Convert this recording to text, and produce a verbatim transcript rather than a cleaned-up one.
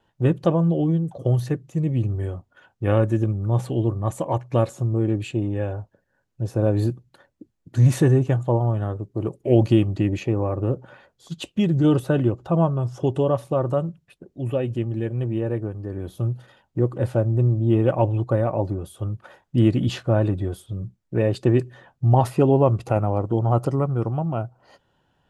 Web tabanlı oyun konseptini bilmiyor. Ya dedim nasıl olur? Nasıl atlarsın böyle bir şeyi ya? Mesela biz lisedeyken falan oynardık, böyle O Game diye bir şey vardı. Hiçbir görsel yok. Tamamen fotoğraflardan işte uzay gemilerini bir yere gönderiyorsun. Yok efendim, bir yeri ablukaya alıyorsun. Bir yeri işgal ediyorsun. Veya işte bir mafyalı olan bir tane vardı. Onu hatırlamıyorum ama